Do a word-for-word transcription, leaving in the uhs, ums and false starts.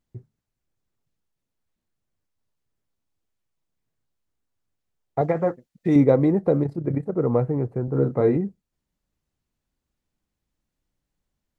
Acá ta- sí, gamines también se utiliza, pero más en el centro del país.